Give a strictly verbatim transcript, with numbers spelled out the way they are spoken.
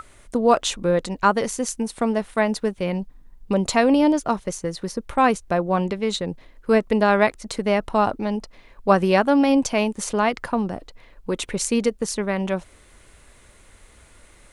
the watchword, and other assistance from their friends within, Montoni and his officers were surprised by one division, who had been directed to their apartment, while the other maintained the slight combat which preceded the surrender of